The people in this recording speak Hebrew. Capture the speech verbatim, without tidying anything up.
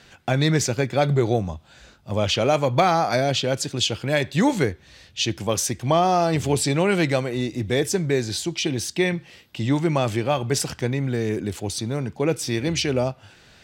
אני משחק רק ברומא. אבל השלב הבא היה שהיה צריך לשכנע את יובה, שכבר סיכמה עם פרוסינוני, וגם היא, היא בעצם באיזה סוג של הסכם, כי יובה מעבירה הרבה שחקנים לפרוסינוני, כל הצעירים שלה,